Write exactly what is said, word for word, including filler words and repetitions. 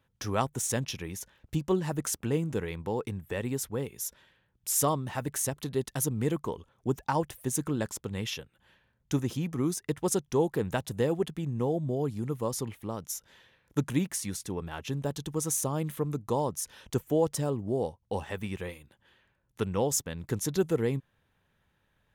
Throughout the centuries, people have explained the rainbow in various ways. Some have accepted it as a miracle without physical explanation. To the Hebrews, it was a token that there would be no more universal floods. The Greeks used to imagine that it was a sign from the gods to foretell war or heavy rain. The Norsemen considered the rain